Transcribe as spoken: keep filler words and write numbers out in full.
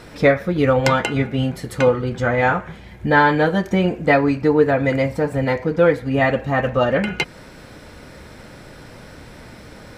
Careful, you don't want your bean to totally dry out. Now another thing that we do with our menestras in Ecuador is we add a pat of butter.